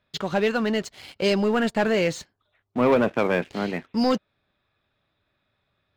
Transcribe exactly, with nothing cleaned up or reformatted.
Con Javier Domenech. Eh, muy buenas tardes. Muy buenas tardes, Noelia. Muy